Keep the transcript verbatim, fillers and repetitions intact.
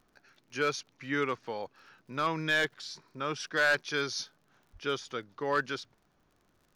just beautiful. No nicks, no scratches, just a gorgeous